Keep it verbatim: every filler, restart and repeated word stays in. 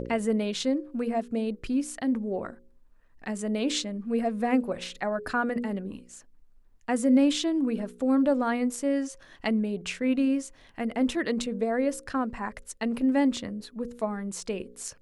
As a nation, we have made peace and war. As a nation, we have vanquished our common enemies. As a nation, we have formed alliances and made treaties and entered into various compacts and conventions with foreign states.